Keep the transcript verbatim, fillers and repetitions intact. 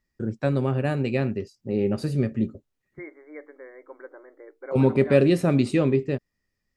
estando más grande que antes. Eh, no sé si me explico. Sí, sí, sí, ya te entendí completamente. Pero Como bueno, que mira, perdí esa ambición, ¿viste?